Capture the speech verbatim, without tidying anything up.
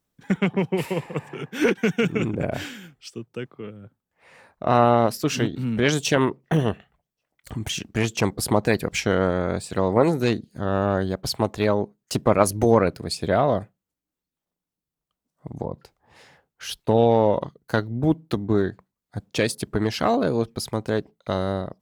М-да. Что-то такое. А, слушай, прежде чем прежде прежде чем посмотреть вообще сериал "Wednesday", а, я посмотрел типа разбор этого сериала. Вот. Что как будто бы отчасти помешало его посмотреть, а